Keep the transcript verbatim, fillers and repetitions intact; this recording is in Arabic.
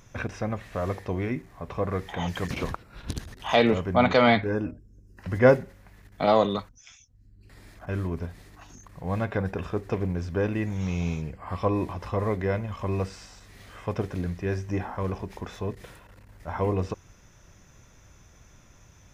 اخر سنه في علاج طبيعي، هتخرج كمان كام شهر. حلو، وانا كمان. فبالنسبه لي بجد اه والله. حلو ده. وانا كانت الخطه بالنسبه لي اني هخل... هتخرج، يعني هخلص فتره الامتياز دي، هحاول اخد كورسات، احاول